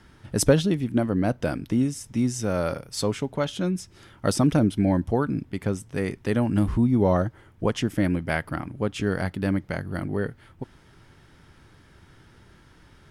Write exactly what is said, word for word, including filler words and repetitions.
especially if you've never met them. These these uh, social questions are sometimes more important because they, they don't know who you are, what's your family background, what's your academic background, where